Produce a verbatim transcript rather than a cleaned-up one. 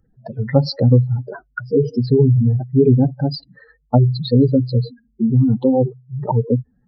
Tal on raske aru saada, kas Eesti suunda määrab Jüri Ratas, valitsuse eesotsas või Yana Toom ning Audek.